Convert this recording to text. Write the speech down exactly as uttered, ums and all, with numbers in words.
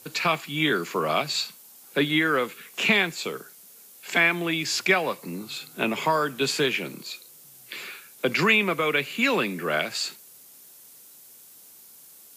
A tough year for us, a year of cancer, family skeletons, and hard decisions. A dream about a healing dress